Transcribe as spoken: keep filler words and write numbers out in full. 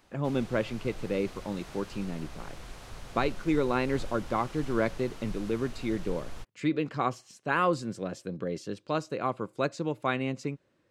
Home impression kit today for only fourteen ninety-five. Bite Clear liners are doctor-directed and delivered to your door. Treatment costs thousands less than braces, plus they offer flexible financing